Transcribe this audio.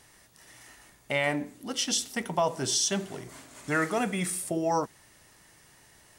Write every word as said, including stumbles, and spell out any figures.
And let's just think about this simply. There are going to be four